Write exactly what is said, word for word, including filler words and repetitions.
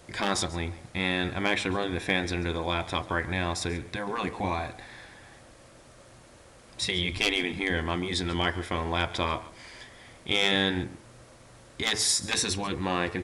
constantly, and I'm actually running the fans under the laptop right now, so they're really quiet. See, you can't even hear them. I'm using the microphone laptop, and it's this is what my